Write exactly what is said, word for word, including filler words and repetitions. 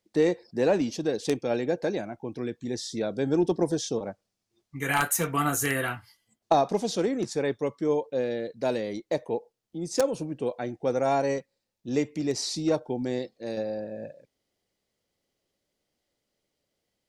della Licede, sempre la Lega Italiana contro l'epilessia. Benvenuto professore. Grazie, buonasera. Ah, professore, io inizierei proprio eh, da lei. Ecco, iniziamo subito a inquadrare l'epilessia come... Eh,